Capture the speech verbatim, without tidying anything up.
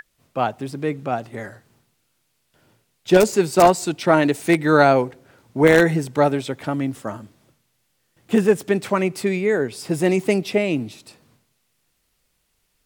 But, there's a big but here. Joseph's also trying to figure out where his brothers are coming from. Because it's been twenty-two years. Has anything changed?